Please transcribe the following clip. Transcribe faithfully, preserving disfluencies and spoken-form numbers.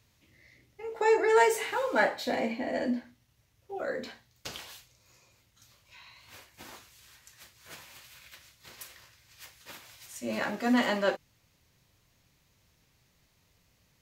Didn't quite realize how much I had poured. See, I'm gonna end up